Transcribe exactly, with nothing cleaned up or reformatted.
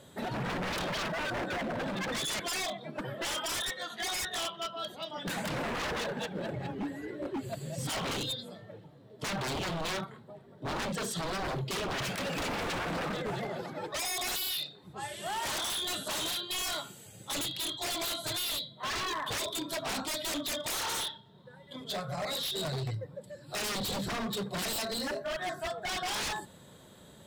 त्या भाईला म्हणायचं सवाल केलं आणि किरकोळ माणसाने तुमचं भाग्य की आमचे पाय तुमच्या दाराशी लागले आणि आमचे पाय लागले